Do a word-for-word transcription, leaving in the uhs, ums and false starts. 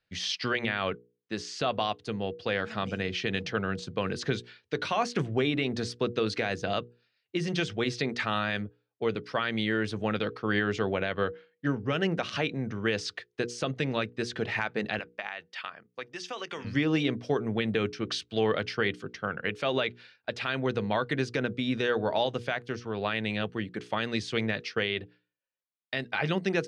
you string out this suboptimal player combination in Turner and Sabonis, because the cost of waiting to split those guys up isn't just wasting time or the prime years of one of their careers or whatever. You're running the heightened risk that something like this could happen at a bad time. Like, this felt like a really important window to explore a trade for Turner. It felt like a time where the market is going to be there, where all the factors were lining up, where you could finally swing that trade. And I don't think that's